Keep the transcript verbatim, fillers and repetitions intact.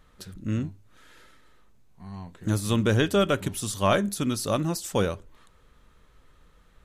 Mhm. Ah, okay. Also so ein Behälter, da kippst du es rein, zündest an, hast Feuer.